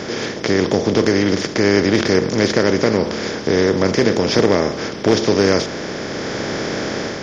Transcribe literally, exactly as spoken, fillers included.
que el conjunto que dirige, que dirige Neska Garitano eh, mantiene, conserva puesto de